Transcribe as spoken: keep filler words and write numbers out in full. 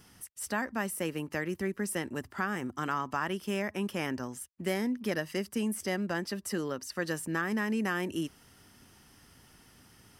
Start by saving thirty-three percent with Prime on all body care and candles. Then get a fifteen stem bunch of tulips for just nine ninety-nine each.